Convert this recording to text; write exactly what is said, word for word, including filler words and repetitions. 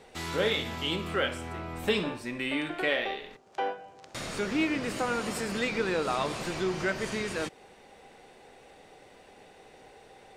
Strange, interesting things in the U K. So here in this town, this is legally allowed to do graffitis and